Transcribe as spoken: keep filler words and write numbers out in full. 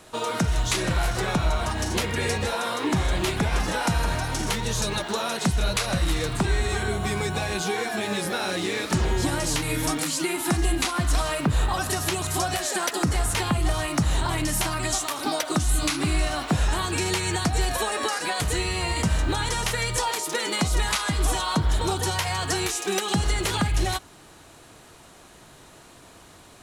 Не предам никогда. Видишь, она плачет, страдает. Где ее любимый, да и жив ли, не знает. Ja, ich lief und ich lief in den Wald rein, auf der Flucht vor der Stadt und der Skyline. Eines Tages sprach Mokusch zu mir: Angelina, det tvoj bagati. Meine Väter, ich bin nicht mehr einsam. Mutter Erde, ich spüre den Dreiklang.